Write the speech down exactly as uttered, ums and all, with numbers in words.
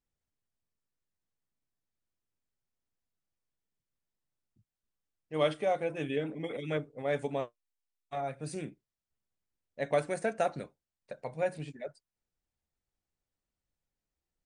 Eu acho que a Clara T V é uma, é uma, é uma, uma- uma- tipo assim, é quase que uma startup, meu. Tá- Papo reto, no direto.